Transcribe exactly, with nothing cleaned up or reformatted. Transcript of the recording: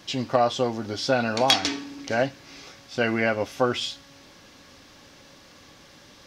and cross over the center line. Okay, say we have a first